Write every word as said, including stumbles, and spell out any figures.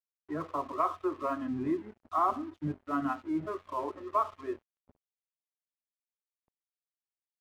Er verbrachte seinen Lebensabend mit seiner Ehefrau in Wachwitz.